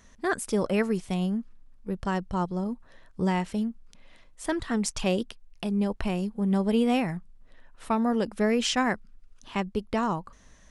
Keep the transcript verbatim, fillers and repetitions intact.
"Not steal everything," replied Pablo, laughing. "Sometimes take and no pay when nobody there. Farmer look very sharp. Have big dog."